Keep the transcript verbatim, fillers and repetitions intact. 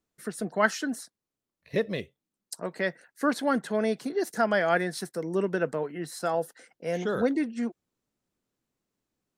for some questions? Hit me. Okay. First one, Tony, can you just tell my audience just a little bit about yourself and Sure. when did you